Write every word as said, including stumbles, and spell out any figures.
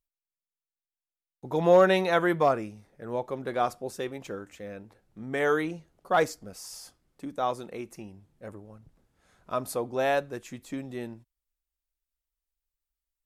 Well, good morning, everybody, and welcome to Gospel Saving Church, and Merry Christmas two thousand eighteen, everyone. I'm so glad that you tuned in